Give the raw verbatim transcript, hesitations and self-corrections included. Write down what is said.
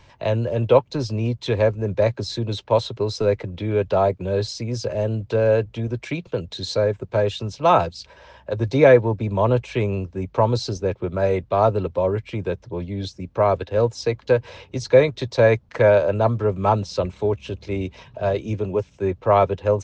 and and doctors need to have them back as soon as possible so they can do a diagnosis and uh, do the treatment to save the patient's lives. Uh, the D A will be monitoring the promises that were made by the laboratory that will use the private health sector. It's going to take uh, a number of months, unfortunately, uh, even with the private health